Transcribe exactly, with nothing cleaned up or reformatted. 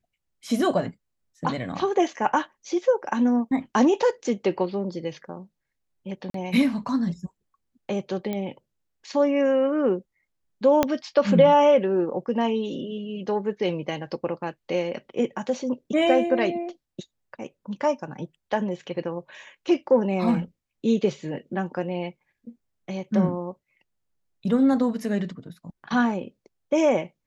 静岡で住んでるのは。そうですか。あ、静岡、あの、はい、アニタッチってご存知ですか？えっとね。え、わかんないです。えっとね、そういう動物と触れ合える屋内動物園みたいなところがあって、うん、え、私いっかいくらい、いっかい、にかいかな、行ったんですけれど、結構ね、はい、いいです。なんかね、えっと、うん、いろんな動物がいるってことですか？はい。で、